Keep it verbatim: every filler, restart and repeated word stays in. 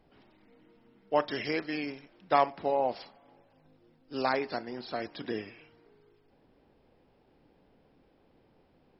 What a heavy downpour of light and insight today.